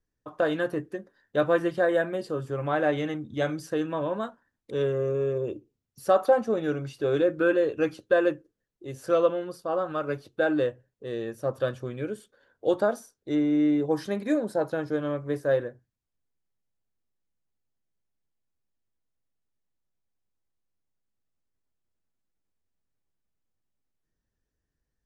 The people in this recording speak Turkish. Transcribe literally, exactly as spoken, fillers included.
Hatta inat ettim. Yapay zekayı yenmeye çalışıyorum. Hala yene, yenmiş sayılmam ama e, satranç oynuyorum işte öyle. Böyle rakiplerle e, sıralamamız falan var. Rakiplerle e, satranç oynuyoruz. O tarz. E, hoşuna gidiyor mu satranç oynamak vesaire?